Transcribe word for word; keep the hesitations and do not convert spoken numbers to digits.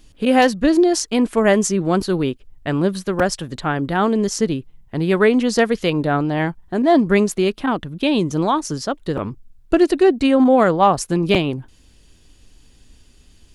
He has business in Firenze once a week and lives the rest of the time down in the city, and he arranges everything down there and then brings the account of gains and losses up to them. But it's a good deal more loss than gain.